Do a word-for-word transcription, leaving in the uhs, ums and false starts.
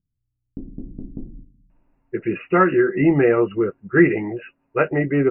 If you start your emails with "Greetings, let me be the